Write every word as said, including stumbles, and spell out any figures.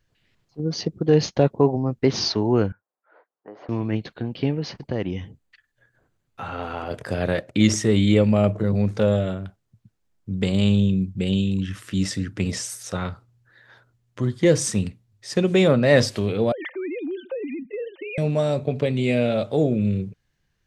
Se você pudesse estar com alguma pessoa nesse momento, com quem você estaria? Ah, cara, isso aí é uma pergunta bem, bem difícil de pensar. Porque assim, sendo bem honesto, eu acho que é uma companhia ou um.